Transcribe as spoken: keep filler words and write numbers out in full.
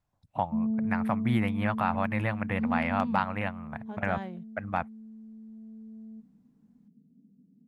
ของอืหนังซอมบี้อะไรอย่างงี้มากกว่าเพราะในเรื่องมันเดินอืไวเพราะมบางเรื่องเข้าใจมันแบบมันแบบ